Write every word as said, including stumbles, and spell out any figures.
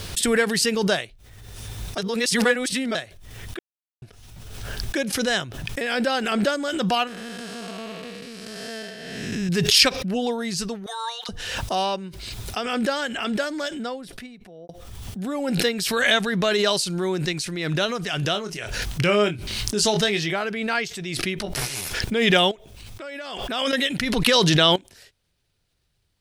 to it every single day. As long as you're ready to Good. Good for them. And I'm done. I'm done letting the bottom, the Chuck Wooleries of the world. Um, I'm, I'm done. I'm done letting those people ruin things for everybody else and ruin things for me. I'm done with you. I'm done with you. Done. This whole thing is you got to be nice to these people. No, you don't. No, you don't. Not when they're getting people killed. You don't.